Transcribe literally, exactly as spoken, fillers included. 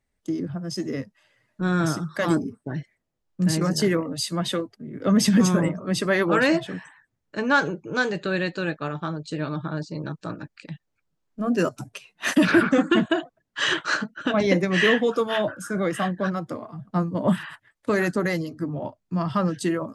っていう話で、うん、しっかり虫歯治療をしましょうという、あ、虫歯じゃないよ、うん、虫歯予防しましょう。あれな、なんでトイレトレから歯の治療の話になったんだっけ？なんでだったっけまあいいや、でも両方ともすごい参考になったわ。あの、トイレトレーニングも、まあ歯の治療